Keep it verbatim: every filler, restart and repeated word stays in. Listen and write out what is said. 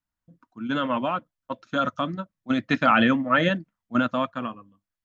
كلنا مع بعض نحط فيها ارقامنا ونتفق على يوم معين ونتوكل على الله.